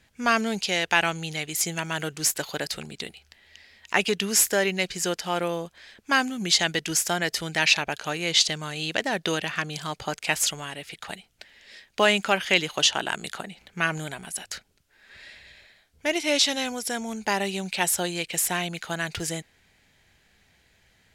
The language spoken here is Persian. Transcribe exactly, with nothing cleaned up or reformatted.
ممنون که برام می‌نویسین و منو دوست خودتون می‌دونین. اگه دوست دارین اپیزودها رو، ممنون میشم به دوستانتون در شبکه‌های اجتماعی و در دور همیها پادکست رو معرفی کنین. با این کار خیلی خوشحالم می‌کنین. ممنونم ازتون. مدیتیشن امروزمون برای اون کساییه که سعی می‌کنن تو زندگی